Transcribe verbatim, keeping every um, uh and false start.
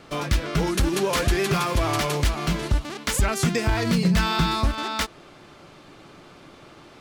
Olúwọlé làwà o. Since you dey hide me now.